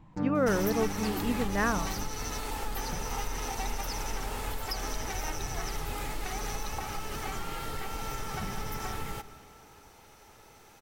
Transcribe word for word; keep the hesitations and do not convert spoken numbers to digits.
You are a riddle to me even now.